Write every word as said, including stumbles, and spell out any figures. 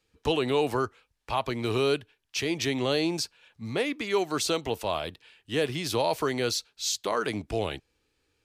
Pulling over, popping the hood, changing lanes may be oversimplified, yet he's offering us starting point.